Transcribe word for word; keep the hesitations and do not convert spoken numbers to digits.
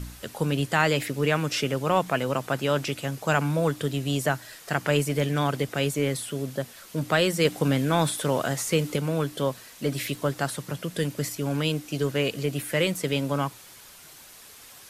come l'Italia, e figuriamoci l'Europa, l'Europa di oggi che è ancora molto divisa tra paesi del nord e paesi del sud. Un paese come il nostro eh, sente molto le difficoltà, soprattutto in questi momenti dove le differenze vengono